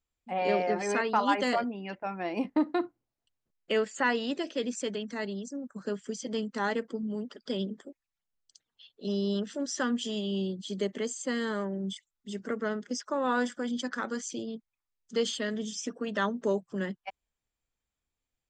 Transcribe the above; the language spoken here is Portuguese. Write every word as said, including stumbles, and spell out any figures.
Eu, É, eu eu ia saí falar isso da, a minha também. eu saí daquele sedentarismo, porque eu fui sedentária por muito tempo, e em função de, de depressão, de, de problema psicológico, a gente acaba se deixando de se cuidar um pouco, né?